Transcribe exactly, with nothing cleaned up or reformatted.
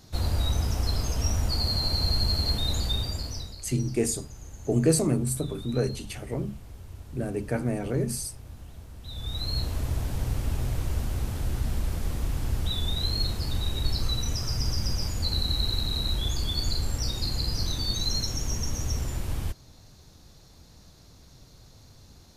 Sin queso. Con queso me gusta, por ejemplo, la de chicharrón, la de carne de res.